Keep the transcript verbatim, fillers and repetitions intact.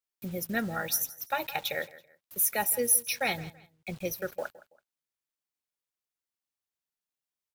in his memoirs Spycatcher, discusses Tren and his report.